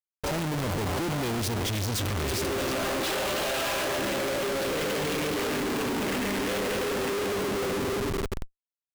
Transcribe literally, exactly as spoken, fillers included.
proclaiming of the good news of Jesus Christ.